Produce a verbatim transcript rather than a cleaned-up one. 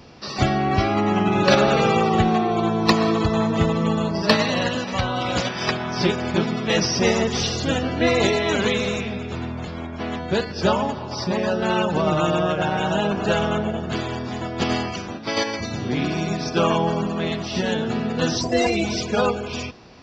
Take the message to Mary, but don't tell her what I've done. Please don't mention the stagecoach.